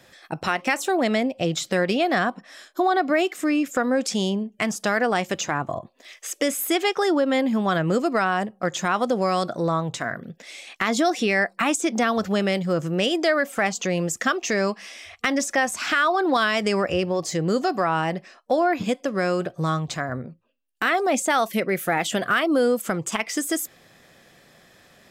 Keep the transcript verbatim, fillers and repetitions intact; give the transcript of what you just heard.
a podcast for women age thirty and up who want to break free from routine and start a life of travel, specifically women who want to move abroad or travel the world long term. As you'll hear, I sit down with women who have made their refreshed dreams come true and discuss how and why they were able to move abroad or hit the road long term. I myself hit refresh when I moved from Texas to